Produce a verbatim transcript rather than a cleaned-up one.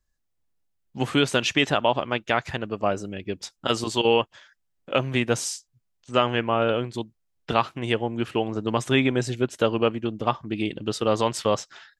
wofür es dann später aber auf einmal gar keine Beweise mehr gibt. Also so irgendwie, dass, sagen wir mal, irgend so Drachen hier rumgeflogen sind. Du machst regelmäßig Witze darüber, wie du einem Drachen begegnet bist oder sonst was.